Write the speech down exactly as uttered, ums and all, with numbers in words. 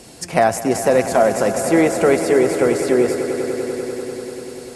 cast, the aesthetics are, it's like serious story, serious story, serious